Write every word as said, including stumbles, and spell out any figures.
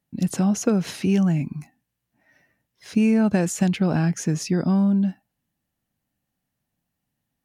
It's also a feeling. Feel that central axis, your own